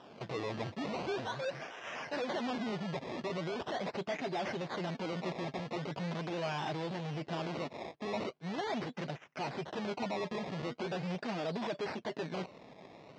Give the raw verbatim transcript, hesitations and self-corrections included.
Lebo vieš čo, ešte taká ďalšia vec, čo nám poviem, keď si na tom koncertu robila rôzne muzikály, že neviem, že treba s klasickým rukom, ale prosím, že treba z nikoho robiť, že to si také